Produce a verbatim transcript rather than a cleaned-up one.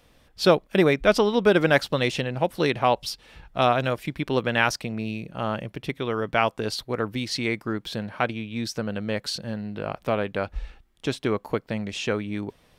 So anyway, that's a little bit of an explanation, and hopefully it helps. Uh, I know a few people have been asking me uh, in particular about this. What are V C A groups and how do you use them in a mix? And I uh, thought I'd uh, just do a quick thing to show you.